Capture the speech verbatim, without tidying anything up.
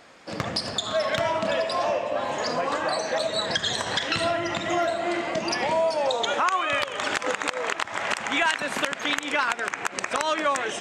Count it. You got this, thirteen. You got her. It's all yours.